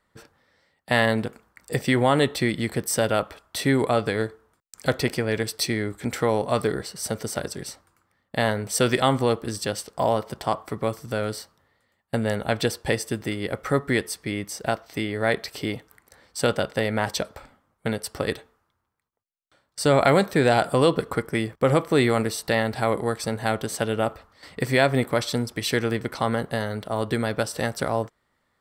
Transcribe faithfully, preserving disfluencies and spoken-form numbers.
And if you wanted to, you could set up two other articulators to control other synthesizers. And so the envelope is just all at the top for both of those. And then I've just pasted the appropriate speeds at the right key so that they match up when it's played. So I went through that a little bit quickly, but hopefully you understand how it works and how to set it up. If you have any questions, be sure to leave a comment and I'll do my best to answer all of them.